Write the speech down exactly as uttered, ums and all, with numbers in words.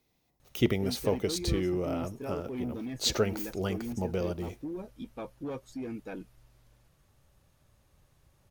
keeping this focus to uh, uh, you know, strength, length, mobility.